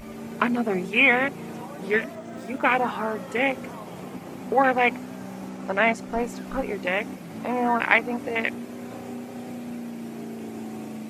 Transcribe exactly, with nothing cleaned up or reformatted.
another year, you're, you got a hard dick, or like a nice place to put your dick. And you know what, I think that